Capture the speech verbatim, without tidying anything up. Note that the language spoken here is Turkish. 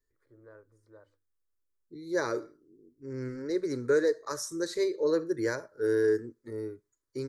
Filmler, diziler. Ya ne bileyim böyle aslında şey olabilir ya. E, e,